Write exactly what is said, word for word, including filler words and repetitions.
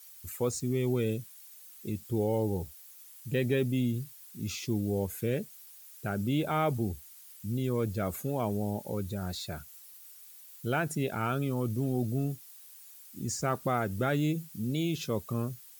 ìfọ́síwẹ́wẹ́ ètò ọrọ̀ gẹ́gẹ́ bí ìṣòwò ọ̀fẹ́ tàbí ààbò ní ọjà fún àwọn ọjà àṣà. Láti àárín ọdún ogún, ìsapá àgbáyé ní ìṣọ̀kan